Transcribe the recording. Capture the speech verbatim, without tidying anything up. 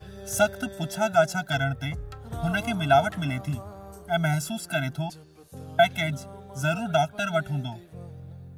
सख्त पुछा गाछा करण ते हुनखे मिलावट मिले थी ऐं महसूस करे थो पैकेज ज़रूर डॉक्टर वटि हूंदो।